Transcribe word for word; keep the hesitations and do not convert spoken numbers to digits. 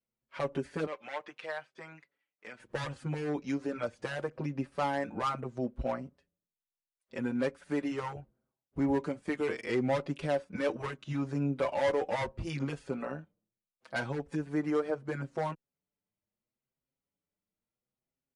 How to set up multicasting in sparse mode using a statically defined rendezvous point. In the next video, we will configure a multicast network using the AutoRP listener. I hope this video has been informative.